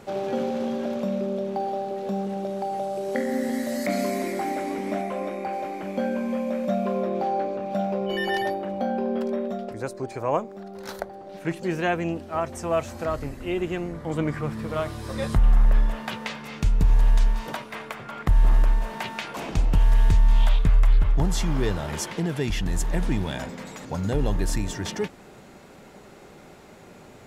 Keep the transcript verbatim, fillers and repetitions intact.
Zes spoedgevallen. Vluchtmisdrijf in Aartselaarstraat in Edegem. Onze mug wordt gebruikt. Okay. Once you realize innovation is everywhere, one no longer sees restrictions.